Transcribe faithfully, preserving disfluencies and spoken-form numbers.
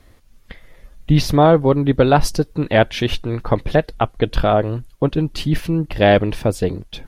Diesmal wurden die belasteten Erdschichten komplett abgetragen und in tiefen Gräben versenkt.